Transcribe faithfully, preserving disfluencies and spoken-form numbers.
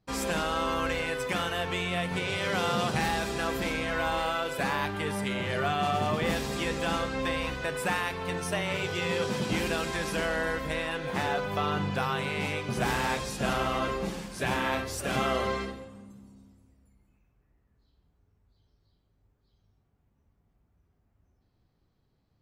Stone is gonna be a hero, have no fear, oh, Zack is hero. If you don't think that Zack can save you, you don't deserve him, have fun dying. Zack Stone, Zack Stone.